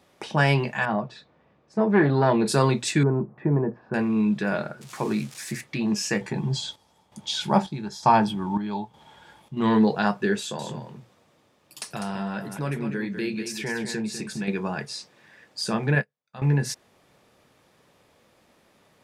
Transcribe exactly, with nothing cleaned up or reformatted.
playing out. It's not very long. It's only two and two minutes and uh, probably fifteen seconds, which is roughly the size of a real normal out there song. Uh, it's not even very big. It's three hundred seventy-six megabytes. So I'm gonna I'm gonna.